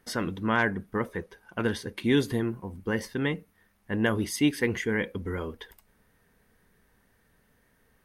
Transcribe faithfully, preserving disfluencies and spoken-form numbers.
Some admired the Prophet, others accused him of blasphemy, and now he seeks sanctuary abroad.